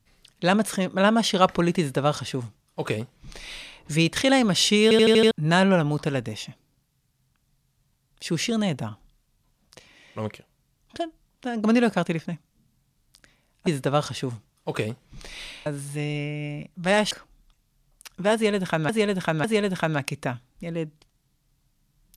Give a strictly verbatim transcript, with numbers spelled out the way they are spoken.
למה, צריכים, למה השירה פוליטית זה דבר חשוב? אוקיי. והיא התחילה עם השיר נע לו למות על הדשא. שהוא שיר נהדר. לא מכיר. כן, גם אני לא הכרתי לפני. זה דבר חשוב. אוקיי. אז, והיה, ואז ילד אחד, ואז ילד אחד, ואז ילד אחד מהכיתה, ילד